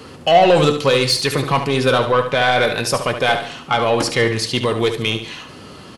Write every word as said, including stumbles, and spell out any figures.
all over the place, different companies that I've worked at and, and stuff like that. I've always carried this keyboard with me.